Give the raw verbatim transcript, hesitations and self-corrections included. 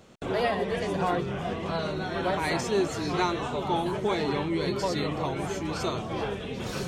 还是只让工会永远形同虚设。